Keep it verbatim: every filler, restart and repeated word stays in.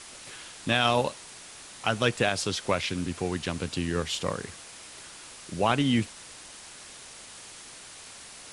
Now, I'd like to ask this question before we jump into your story. Why do you